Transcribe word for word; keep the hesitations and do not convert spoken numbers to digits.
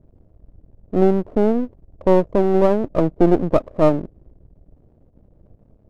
Mean Team, Paul Sung-Wang and Philip Jackson.